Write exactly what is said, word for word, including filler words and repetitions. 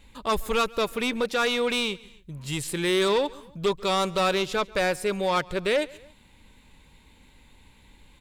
अफरा-तफरी मचाई ओड़ी जिसलै ओह् दुकानदारें शा पैसे मुआठदे